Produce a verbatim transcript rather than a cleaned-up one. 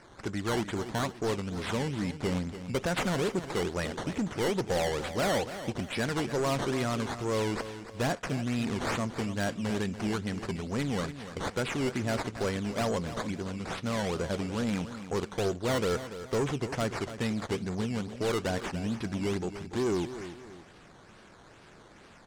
to be ready to account for them in the zone read game. But that's not it with Trey Lance. He can throw the ball as well. He can generate velocity on his throws. That, to me, is something that might endear him to New England, especially if he has to play in the elements, either in the snow or the heavy rain or the cold weather. Those are the types of things that New England quarterbacks need to be able to do.